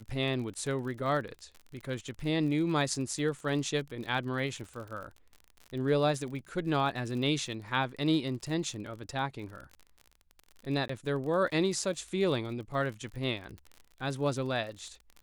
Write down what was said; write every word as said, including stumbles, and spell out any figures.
Japan would so regard it, because Japan knew my sincere friendship and admiration for her, and realized that we could not, as a nation, have any intention of attacking her, and that if there were any such feeling on the part of Japan, as was alleged,